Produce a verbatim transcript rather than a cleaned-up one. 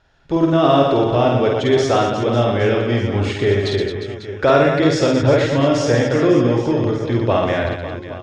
પૂરના આ તોફાન વચ્ચે સાંત્વના મેળવવી મુશ્કેલ છે, કારણ કે સંઘર્ષમાં સેંકડો લોકો મૃત્યુ પામ્યા.